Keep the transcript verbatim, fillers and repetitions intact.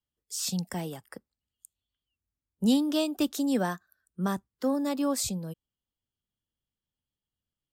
新海訳。人間的には真っ当な良心の